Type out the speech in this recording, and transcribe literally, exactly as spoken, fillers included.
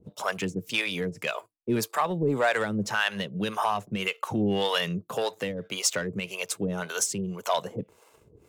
plunges a few years ago. It was probably right around the time that Wim Hof made it cool and cold therapy started making its way onto the scene with all the hip